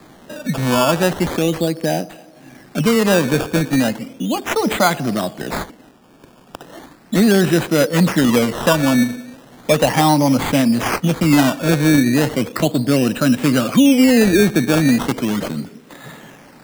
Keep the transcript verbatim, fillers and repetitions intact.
grog after shows like that? I think they're just thinking like, what's so attractive about this? Maybe there's just the intrigue of someone like a hound on the scent, just sniffing out every riff of culpability, trying to figure out who really is the villain in the situation.